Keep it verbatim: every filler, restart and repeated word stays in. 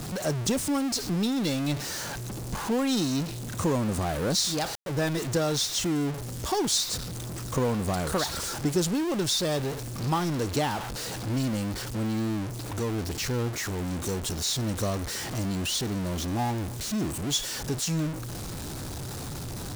a different meaning pre-coronavirus yep. than it does to post-coronavirus. Correct. Because we would have said, mind the gap, meaning when you go to the church or you go to the synagogue and you sit in those long pews, that you